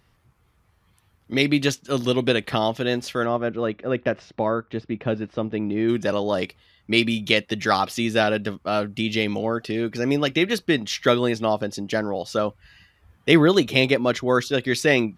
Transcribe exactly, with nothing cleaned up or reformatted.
maybe just a little bit of confidence for an offense, like like that spark, just because it's something new that'll like maybe get the dropsies out of uh, D J Moore too. Because I mean, like they've just been struggling as an offense in general, so they really can't get much worse. Like you're saying,